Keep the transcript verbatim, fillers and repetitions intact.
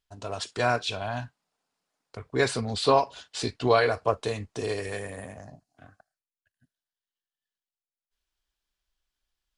andare alla spiaggia, eh? Per questo non so se tu hai la patente.